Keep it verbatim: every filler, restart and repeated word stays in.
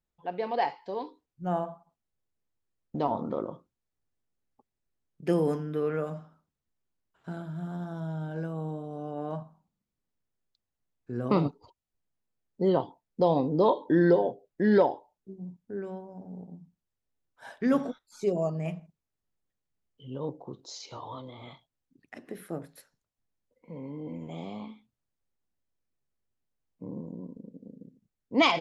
L'abbiamo detto? No, Dondolo. dondolo. Ah, lo, Mm. lo, Lo, dondo, lo, lo. lo, locuzione. Locuzione. Eh, per forza. Ne, mm,